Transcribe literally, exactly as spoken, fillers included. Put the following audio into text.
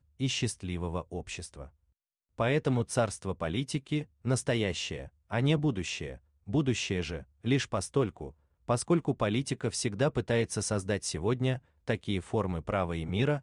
и счастливого общества. Поэтому царство политики – настоящее, а не будущее, будущее же лишь постольку, поскольку политика всегда пытается создать сегодня такие формы права и мира,